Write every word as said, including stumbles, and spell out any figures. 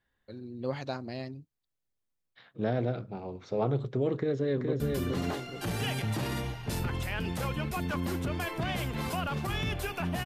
الواحد أعمى يعني. لا لا، ما هو بصراحة انا كنت برضه كده زيك برضه. Dig it. I can't tell you what the future may bring, but I pray to the